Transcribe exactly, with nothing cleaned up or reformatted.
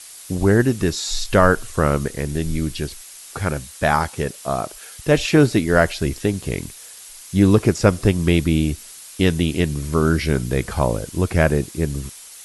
where did this start from, and then you just kind of back it up. That shows that you're actually thinking. You look at something maybe in the inversion, they call it. Look at it in